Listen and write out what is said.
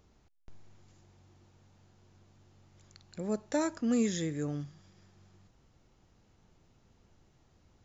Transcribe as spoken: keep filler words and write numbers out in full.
вот так мы и живем